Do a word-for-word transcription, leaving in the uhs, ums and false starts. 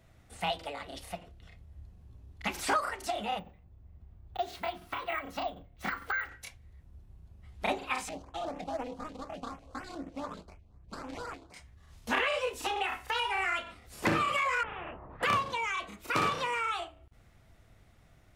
Feigeland nicht finden. Suchen Sie ihn hin! Ich will Feigeland sehen! Sofort! Wenn er sich unbedingt verantwortet, bringen Sie mir Feigeland! Feigeland! Feigeland! Feigeland!